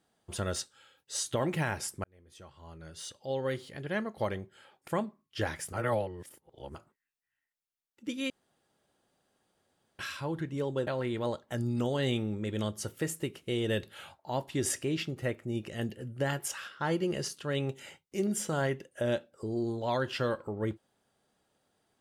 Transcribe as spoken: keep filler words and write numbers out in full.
Sonus Stormcast. My name is Johannes Ulrich, and today I'm recording from Jackson. How to deal with really, well, annoying, maybe not sophisticated obfuscation technique, and that's hiding a string inside a larger repeat.